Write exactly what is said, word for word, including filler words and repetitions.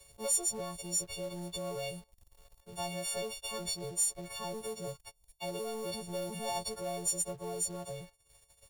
This is not disappearing drawing. Benefit conflicts and conflict. Anyone would have known her at a glance as the boy's mother.